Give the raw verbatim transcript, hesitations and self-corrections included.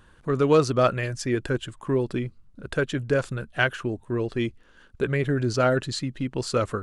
For there was about Nancy a touch of cruelty, a touch of definite, actual cruelty, that made her desire to see people suffer.